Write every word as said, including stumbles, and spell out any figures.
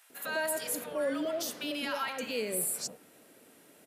First is for launch media ideas.